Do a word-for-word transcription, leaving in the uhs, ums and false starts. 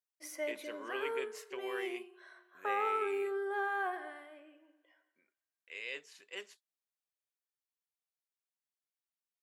It's a really good story. They, it's it's